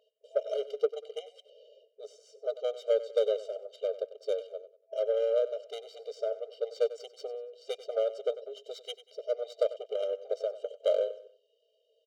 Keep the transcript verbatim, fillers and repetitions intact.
veraltete Begriff. Ist, man kann es heutzutage als Samenschleiter bezeichnen. Aber nachdem es in der Sammlung schon seit siebzehnhundertsechsundneunzig einen Justus gibt, haben wir uns gedacht, wir behalten das einfach bei.